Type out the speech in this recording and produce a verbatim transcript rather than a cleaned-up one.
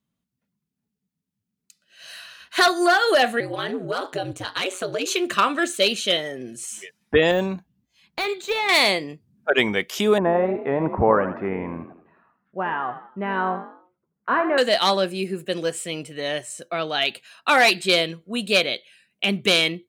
Hello, everyone. Welcome to Isolation Conversations. Ben and Jen. Putting the Q and A in quarantine. Wow. Now, I know that all of you who've been listening to this are like, all right, Jen, we get it. And Ben,